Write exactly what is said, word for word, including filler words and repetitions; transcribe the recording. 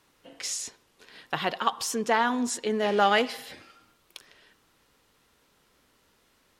They had ups and downs in their life.